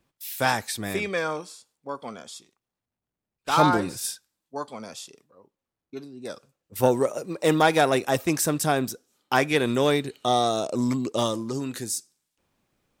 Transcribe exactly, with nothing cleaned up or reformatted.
Facts, man. Females, work on that shit. Guys, humbleness. Work on that shit, bro. Get it together. For, and my God, like, I think sometimes I get annoyed, uh, uh Loon, because